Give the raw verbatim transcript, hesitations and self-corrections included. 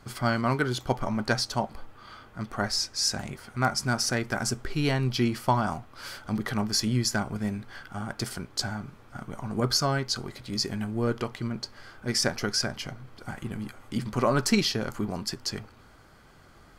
the foam. I'm going to just pop it on my desktop and press save, and that's now saved that as a P N G file, and we can obviously use that within uh, different um, uh, on a website, or we could use it in a Word document, etc, etc. Uh, you know, even put it on a t-shirt if we wanted to.